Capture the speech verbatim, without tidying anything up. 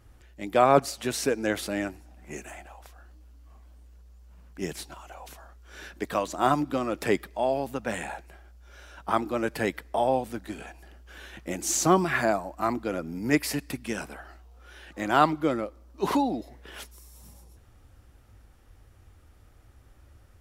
And God's just sitting there saying, it ain't over. It's not over. Because I'm going to take all the bad. I'm going to take all the good. And somehow I'm going to mix it together. And I'm going to, ooh,